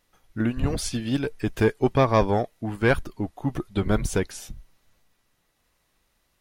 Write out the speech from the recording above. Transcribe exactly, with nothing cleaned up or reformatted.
L'union civile était auparavant ouverte aux couples de même sexe.